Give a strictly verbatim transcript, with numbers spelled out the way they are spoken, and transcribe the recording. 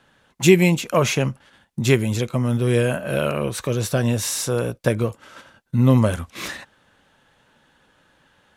dziewięć osiem dziewięć. Rekomenduję skorzystanie z tego numeru.